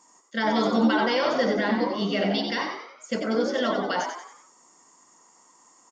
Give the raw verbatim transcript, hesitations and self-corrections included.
Tras los bombardeos de Durango y Guernica, se produce la ocupación.